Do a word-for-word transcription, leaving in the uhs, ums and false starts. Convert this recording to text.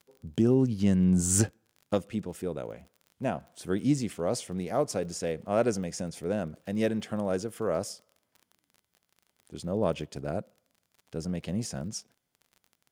billions of people feel that way. Now, it's very easy for us from the outside to say, oh, that doesn't make sense for them, and yet internalize it for us. There's no logic to that. Doesn't make any sense.